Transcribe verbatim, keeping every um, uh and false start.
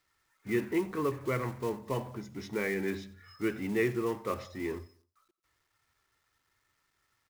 Gjin inkelde foarm fan famkesbesnijenis wurdt yn Nederlân tastien.